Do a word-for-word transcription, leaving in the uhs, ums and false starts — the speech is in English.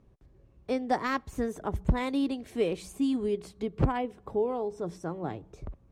In the absence of plant-eating fish, seaweeds deprive corals of sunlight.